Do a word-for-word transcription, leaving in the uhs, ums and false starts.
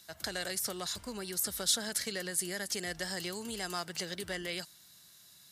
قال رئيس الحكومة يوسف شاهد خلال زيارة أداها اليوم إلى معبد الغريب